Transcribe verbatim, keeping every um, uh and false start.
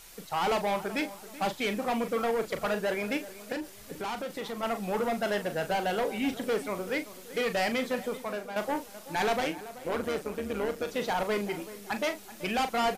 చాలా బాగుంటుంది. ఫస్ట్ ఎందుకు అమ్ముతుండవో చెప్పడం జరిగింది. ప్లాట్ వచ్చేసి మనకు మూడు వందల రెండు గజాలలో ఈస్ట్ ఫేస్ ఉంటుంది. దీని డైమెన్షన్ చూసుకుంటే మనకు నలభై రోడ్ ఫేస్ ఉంటుంది. లోతు వచ్చేసి అరవై ఎనిమిది అంటే విల్లా ప్రాజెక్ట్